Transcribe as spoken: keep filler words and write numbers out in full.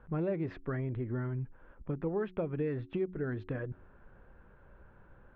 My leg is sprained, he groaned, but the worst of it is Jupiter is dead.